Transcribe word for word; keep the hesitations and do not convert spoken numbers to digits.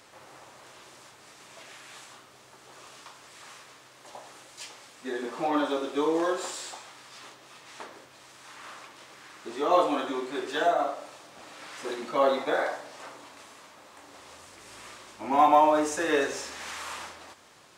Get in the corners of the doors. Because you always want to do a good job so they can call you back. My mom always says,